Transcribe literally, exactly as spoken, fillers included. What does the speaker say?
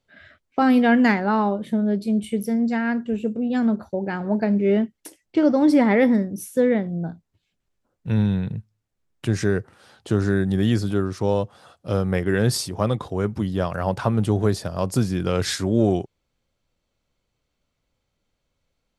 放一点儿奶酪什么的进去，增加就是不一样的口感。我感觉这个东西还是很私人的。嗯，就是就是你的意思就是说，呃，每个人喜欢的口味不一样，然后他们就会想要自己的食物